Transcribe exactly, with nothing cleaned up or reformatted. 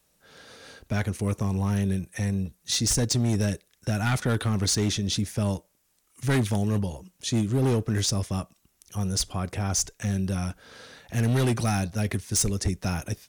back and forth online. And, and she said to me that, that after our conversation, she felt very vulnerable. She really opened herself up on this podcast. And, uh, and I'm really glad that I could facilitate that. I, th-